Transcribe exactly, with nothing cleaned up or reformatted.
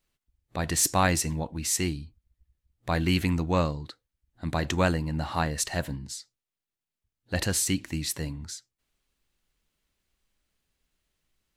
by despising what we see, by leaving the world, and by dwelling in the highest heavens. Let us seek these things.